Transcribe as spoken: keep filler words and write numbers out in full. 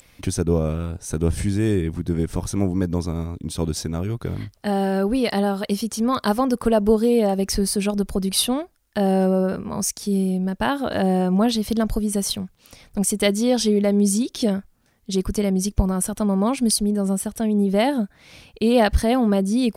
que ça doit, ça doit fuser et vous devez forcément vous mettre dans un, une sorte de scénario quand même. Euh, oui, alors effectivement, avant de collaborer avec ce, ce genre de production, euh, en ce qui est ma part, euh, moi j'ai fait de l'improvisation. Donc c'est-à-dire j'ai eu la musique, j'ai écouté la musique pendant un certain moment, je me suis mis dans un certain univers et après on m'a dit